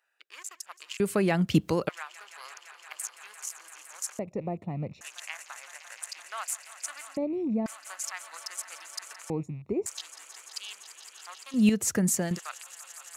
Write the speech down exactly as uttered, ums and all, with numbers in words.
It is a top issue for young people around the world as youths will be most affected by climate change and biodiversity loss. So with many young first-time voters heading to the polls this twenty fifteen, how can youths concerned about